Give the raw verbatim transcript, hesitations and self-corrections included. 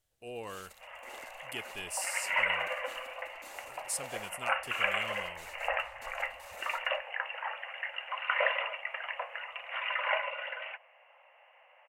or get this, you know, something that's not Tucumyamo.